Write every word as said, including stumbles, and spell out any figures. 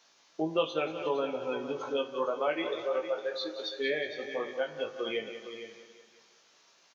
Un dels grans problemes de la indústria del programari és la dependència que es crea entre els fabricants de client.